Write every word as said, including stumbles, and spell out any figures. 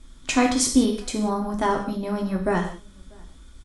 Try to speak too long without renewing your breath.